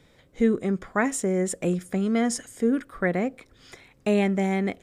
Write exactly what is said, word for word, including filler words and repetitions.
who impresses a famous food critic and then